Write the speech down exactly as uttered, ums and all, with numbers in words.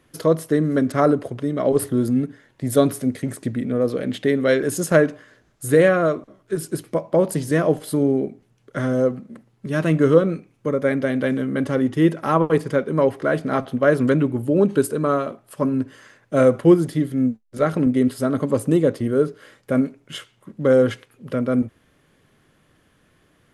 trotzdem mentale Probleme auslösen, die sonst in Kriegsgebieten oder so entstehen, weil es ist halt sehr, es, es ba- baut sich sehr auf so, äh, ja, dein Gehirn oder dein, dein, deine Mentalität arbeitet halt immer auf gleichen Art und Weise. Und wenn du gewohnt bist, immer von äh, positiven Sachen umgeben zu sein, dann kommt was Negatives, dann, sch- äh, dann, dann